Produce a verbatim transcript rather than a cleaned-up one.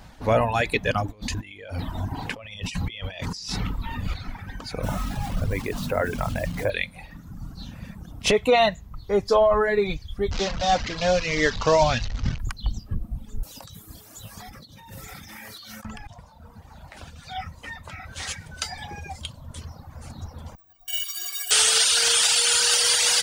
If I don't like it, then I'll go to the uh, twenty inch B M X. So let me get started on that cutting. Chicken, it's already freaking afternoon and you're crowing.